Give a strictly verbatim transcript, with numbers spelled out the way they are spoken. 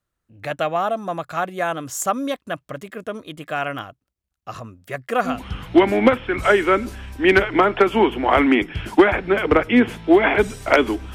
गतवारं मम कार्यानं सम्यक् न प्रतिकृतम् इति कारणात् अहं व्यग्रः। وممثل أيضا من تزوز معلمين واحد نائب رئيس واحد عضو